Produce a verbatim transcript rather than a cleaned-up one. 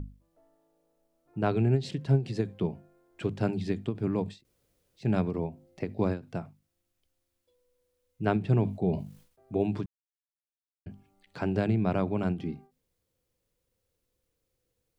나그네는 싫단 기색도 좋단 기색도 별로 없이 신압으로 대꾸하였다. 남편 없고 몸 부 간단히 말하고 난 뒤